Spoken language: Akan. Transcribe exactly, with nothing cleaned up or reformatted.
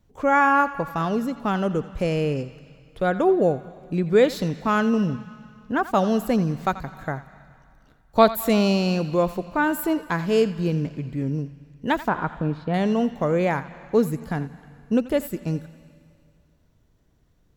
Kra kofa wuzi kwan no do pe. To ado wo liberation kwan no mu. Na fa wonsa nyimfa kakra. Kotin brofo kwansin ahebien na eduonu. Na fa akwanhyian no nkore a ozikan no kesi enk